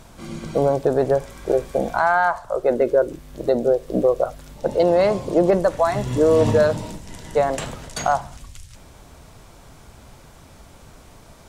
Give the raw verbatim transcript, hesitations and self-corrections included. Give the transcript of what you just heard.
I'm going to be just placing. Ah, okay, they got they broke, broke up. But anyway, you get the point. You just can ah.